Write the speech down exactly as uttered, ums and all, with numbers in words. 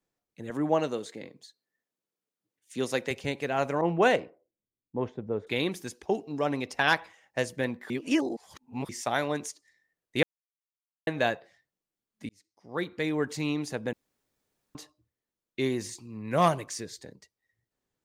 in every one of those games. Feels like they can't get out of their own way. Most of those games, this potent running attack has been silenced. The other that these great Baylor teams have been is non-existent.